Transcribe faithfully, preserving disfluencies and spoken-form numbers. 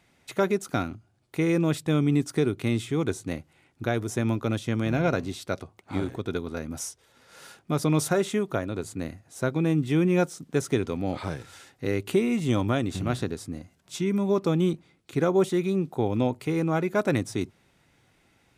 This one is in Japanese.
いっかげつかん経営の視点を身につける研修をですね、外部専門家の支援を得ながら実施したということでございます、はい。まあ、その最終回のですね、昨年じゅうにがつですけれども、はい、えー、経営陣を前にしましてですね、うん、チームごとにきらぼし銀行の経営の在り方について